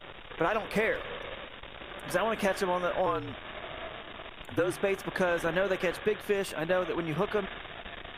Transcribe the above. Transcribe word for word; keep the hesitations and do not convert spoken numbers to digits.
But I don't care, because I want to catch them on the on those baits, because I know they catch big fish. I know that when you hook them